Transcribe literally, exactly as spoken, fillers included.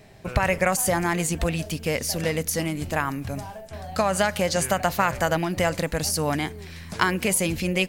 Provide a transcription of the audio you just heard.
sviluppare grosse analisi politiche sull'elezione di Trump, cosa che è già stata fatta da molte altre persone, anche se in fin dei